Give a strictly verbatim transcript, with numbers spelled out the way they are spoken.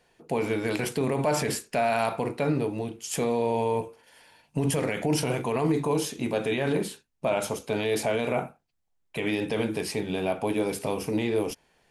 Pues desde el resto de Europa se está aportando mucho, muchos recursos económicos y materiales para sostener esa guerra, que evidentemente sin el apoyo de Estados Unidos